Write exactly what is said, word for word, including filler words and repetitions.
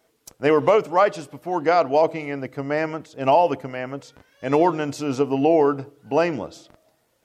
They were both righteous before God, walking in the commandments, in all the commandments and ordinances of the Lord, blameless.